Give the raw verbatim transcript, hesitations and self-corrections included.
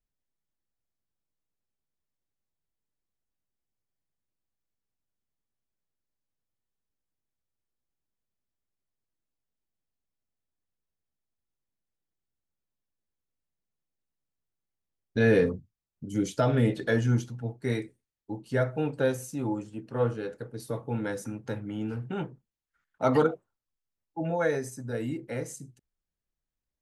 É, justamente, é justo porque o que acontece hoje de projeto que a pessoa começa e não termina. Hum. Agora, como é esse daí? Esse